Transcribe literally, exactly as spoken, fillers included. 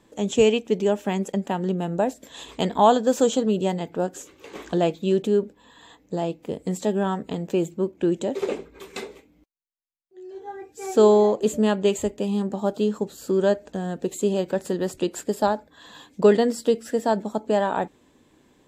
and share it with your friends and family members and all other social media networks like YouTube, like Instagram and Facebook, Twitter. So so, इसमें आप देख सकते हैं बहुत ही खूबसूरत pixie hair cut silver स्ट्रिक्स के साथ, golden स्ट्रिक्स के साथ बहुत प्यारा आर्ट